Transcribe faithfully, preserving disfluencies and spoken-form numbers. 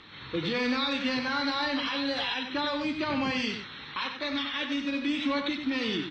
جينا لجينا نايم على الكراويته وميت حتى ما حد يدري بيش وقت ميت.